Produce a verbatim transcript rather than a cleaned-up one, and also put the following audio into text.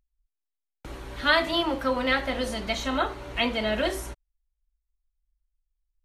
هذه مكونات الرز الدشمة. عندنا رز،